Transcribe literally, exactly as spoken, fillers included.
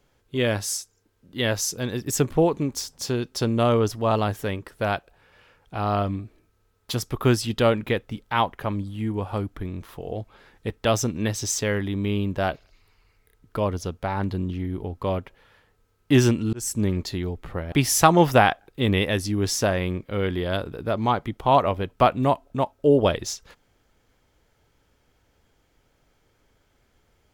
Yes, yes, and it's important to to know as well, I think, that um, just because you don't get the outcome you were hoping for, it doesn't necessarily mean that God has abandoned you or God isn't listening to your prayer. Be some of that in it, as you were saying earlier, that might be part of it, but not not always.